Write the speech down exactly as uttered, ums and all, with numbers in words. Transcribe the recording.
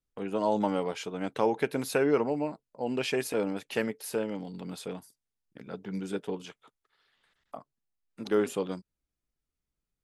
O yüzden almamaya başladım. Yani tavuk etini seviyorum ama onu da şey seviyorum. Mesela kemikli sevmiyorum onu da mesela. İlla dümdüz et olacak. Ha, göğüs alıyorum.